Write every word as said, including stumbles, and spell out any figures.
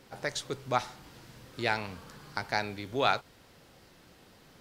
teks khutbah yang akan dibuat